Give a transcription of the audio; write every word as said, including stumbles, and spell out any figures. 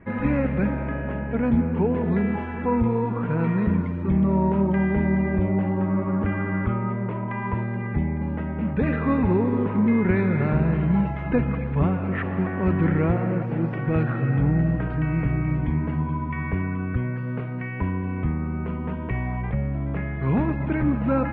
тебе ранковим сполоханим сном, де холодну реальність так важко одразу збагнути. Гострим